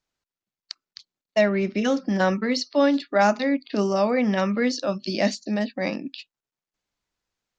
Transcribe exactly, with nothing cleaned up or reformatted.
The revealed numbers point rather to lower numbers of the estimate range.